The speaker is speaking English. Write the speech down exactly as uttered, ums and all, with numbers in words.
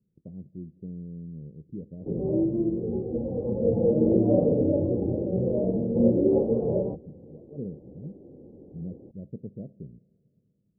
sponsored thing or, or P F F. What are they? And that's, that's a perception.